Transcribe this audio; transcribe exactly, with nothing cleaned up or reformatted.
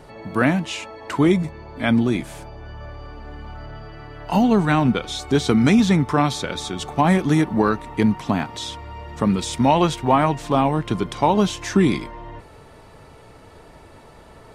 branch, twig, and leaf. All around us, this amazing process is quietly at work in plants, from the smallest wildflower to the tallest tree.